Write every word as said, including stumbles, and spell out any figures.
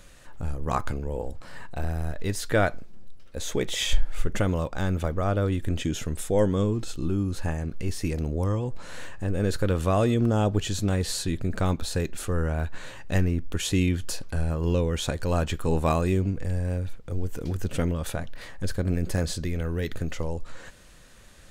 uh, rock and roll. Uh, it's got a switch for tremolo and vibrato. You can choose from four modes: lose, ham, A C, and whirl. And then it's got a volume knob, which is nice, so you can compensate for uh, any perceived uh, lower psychological volume uh, with with the tremolo effect. And it's got an intensity and a rate control.